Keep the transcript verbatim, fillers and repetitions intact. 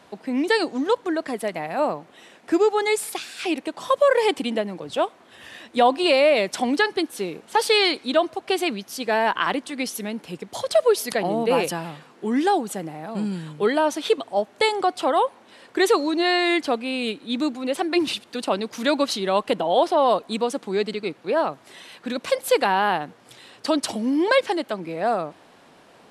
굉장히 울룩불룩하잖아요. 그 부분을 싹 이렇게 커버를 해드린다는 거죠. 여기에 정장 팬츠, 사실 이런 포켓의 위치가 아래쪽에 있으면 되게 퍼져 보일 수가 있는데 어, 맞아요. 올라오잖아요. 음. 올라와서 힙 업된 것처럼. 그래서 오늘 저기 이 부분에 삼백육십 도 저는 굴욕 없이 이렇게 넣어서 입어서 보여드리고 있고요. 그리고 팬츠가 전 정말 편했던 게요.